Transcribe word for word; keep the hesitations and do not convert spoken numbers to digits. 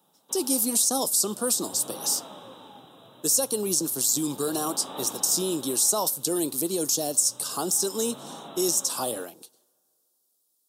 to give yourself some personal space. The second reason for Zoom burnout is that seeing yourself during video chats constantly is tiring.